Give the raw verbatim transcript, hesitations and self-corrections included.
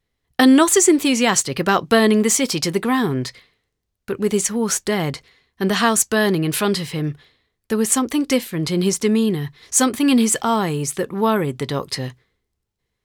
and not as enthusiastic about burning the city to the ground. But with his horse dead and the house burning in front of him, there was something different in his demeanour, something in his eyes that worried the doctor.